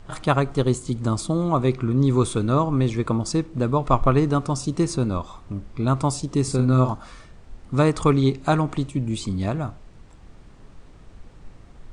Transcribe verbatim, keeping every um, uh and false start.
Caractéristiques d'un son avec le niveau sonore, mais je vais commencer d'abord par parler d'intensité sonore. L'intensité sonore va être liée à l'amplitude du signal.